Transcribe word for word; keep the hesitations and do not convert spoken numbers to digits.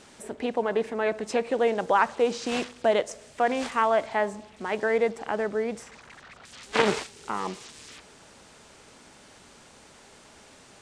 So people may be familiar particularly in the black-faced sheep, but it's funny how it has migrated to other breeds. Um,